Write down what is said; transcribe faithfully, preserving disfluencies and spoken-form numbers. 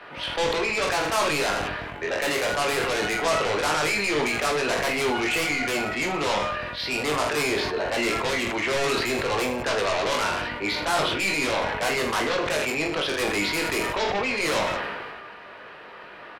Fotovideo Cantabria, de la calle Cantabria cuarenta y cuatro, Gran Alivio, ubicado en la calle Urgell veintiuno, Cinema tres, de la calle Coll i Pujol ciento noventa de Badalona, Stars Video, calle Mallorca quinientos setenta y siete, Coco Video.